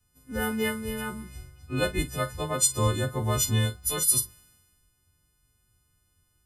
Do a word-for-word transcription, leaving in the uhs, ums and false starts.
Miam, miam, miam. Lepiej traktować to jako właśnie coś, co